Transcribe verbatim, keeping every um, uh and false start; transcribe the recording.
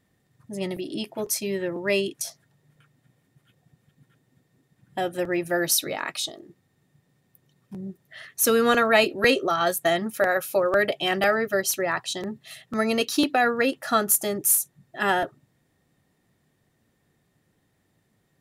is going to be equal to the rate of the reverse reaction. So we want to write rate laws then for our forward and our reverse reaction. And we're going to keep our rate constants uh,